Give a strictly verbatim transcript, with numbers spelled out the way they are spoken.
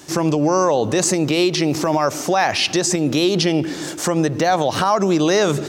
from the world, disengaging from our flesh, disengaging from the devil? How do we live